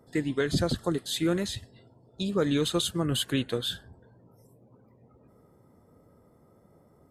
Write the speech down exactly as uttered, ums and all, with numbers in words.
de diversas colecciones y valiosos manuscritos.